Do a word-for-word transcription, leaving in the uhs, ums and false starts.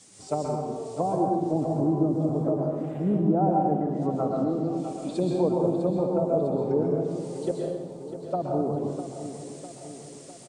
sábado, vários construídos antes de botar milhares de agricultores nas ruas. Isso é importante, só mostrar para o governo que está boa.